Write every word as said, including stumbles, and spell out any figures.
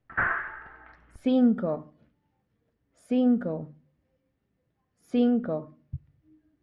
cinco, cinco, cinco.